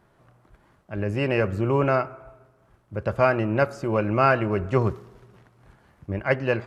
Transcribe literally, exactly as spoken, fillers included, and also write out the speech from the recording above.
الذين يبذلون بتفاني النفس والمال والجهد من أجل